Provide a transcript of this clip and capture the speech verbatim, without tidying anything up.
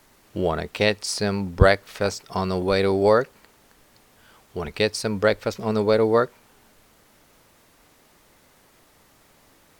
Wanna get some breakfast on the way to work? Wanna get some breakfast on the way to work?